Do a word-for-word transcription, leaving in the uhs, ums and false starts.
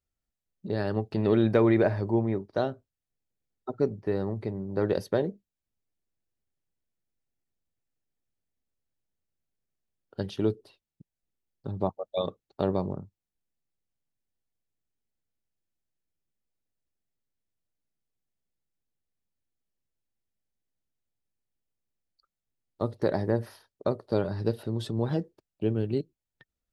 يعني ممكن نقول دوري بقى هجومي وبتاع. اعتقد ممكن دوري اسباني. انشيلوتي. اربع مرات اربع مرات. اكتر اهداف اكتر اهداف في موسم واحد بريمير ليج.